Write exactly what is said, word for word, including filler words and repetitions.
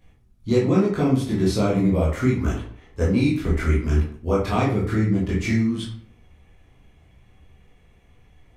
Yet when it comes to deciding about treatment, the need for treatment, what type of treatment to choose,